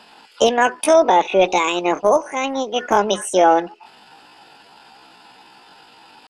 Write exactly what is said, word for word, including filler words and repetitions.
Im Oktober führte eine hochrangige Kommission